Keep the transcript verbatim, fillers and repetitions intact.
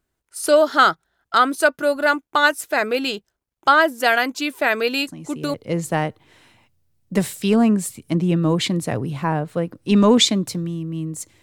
सो हां आमचो प्रोग्राम पांच फॅमिली पांच जाणांची फॅमिली कुटूंब is that the feelings and the emotions that we have, like emotion to me means